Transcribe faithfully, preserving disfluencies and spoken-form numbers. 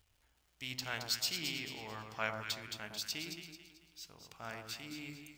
b times t, or pi over two times t. So pi t